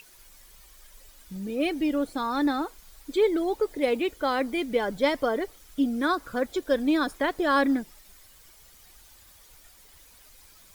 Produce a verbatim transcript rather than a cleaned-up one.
में बिरोसान आं जे लोक क्रैडिट कार्ड दे ब्याजै पर इन्ना खर्च करने आस्तै त्यार न।